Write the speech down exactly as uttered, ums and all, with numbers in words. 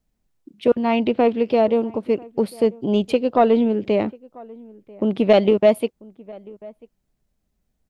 जो ninety five लेके आ रहे हैं उनको फिर उससे नीचे के कॉलेज मिलते हैं, उनकी वैल्यू वैसे।